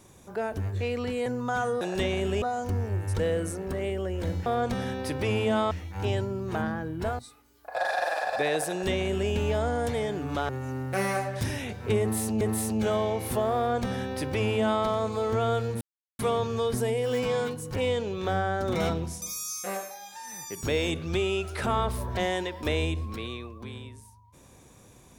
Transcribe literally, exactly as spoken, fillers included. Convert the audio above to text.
Got alien my lungs. There's an alien fun to be on in my lungs. There's an alien in my. It's it's no fun to be on the run from those aliens in my lungs. It made me cough and it made me wheeze.